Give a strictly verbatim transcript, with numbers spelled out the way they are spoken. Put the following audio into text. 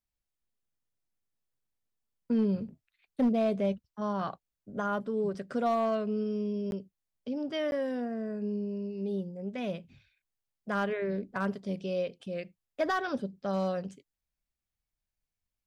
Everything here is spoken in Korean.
음. 근데 내가, 나도 이제 그런 힘듦이 있는데, 나를, 나한테 되게 이렇게 깨달음을 줬던